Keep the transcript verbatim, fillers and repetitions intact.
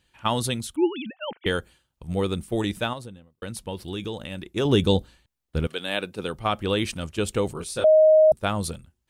housing, schooling, and healthcare of more than forty thousand immigrants, both legal and illegal, that have been added to their population of just over seven thousand.